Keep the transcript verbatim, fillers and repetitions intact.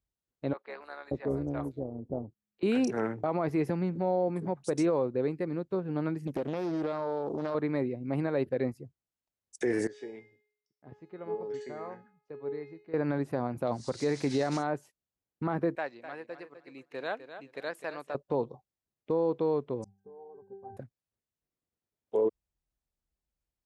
en lo que es un análisis Ok, un avanzado. análisis avanzado. Y Ajá. vamos a decir, ese mismo, mismo periodo de veinte minutos, un análisis intermedio dura una hora y media. Imagina la diferencia. Sí, sí, sí. Así que lo más Uy, sí. complicado se podría decir que el análisis avanzado, porque es el que lleva más, más detalle, más detalle porque literal, literal se anota todo, todo, todo, todo, todo lo que pasa.